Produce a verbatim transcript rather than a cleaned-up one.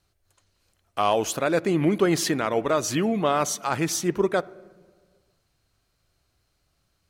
A Austrália tem muito a ensinar ao Brasil, mas a recíproca